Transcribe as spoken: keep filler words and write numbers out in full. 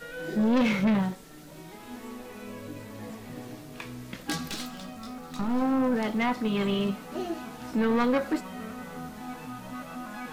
Yeah. Oh, that nappy Annie is no longer pursuing.